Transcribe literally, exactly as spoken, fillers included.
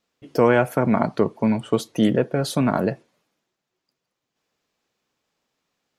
Pittore affermato, con un suo stile personale.